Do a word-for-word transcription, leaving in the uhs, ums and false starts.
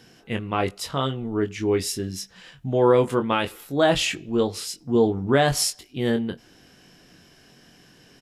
and my tongue rejoices. Moreover, my flesh will, will rest in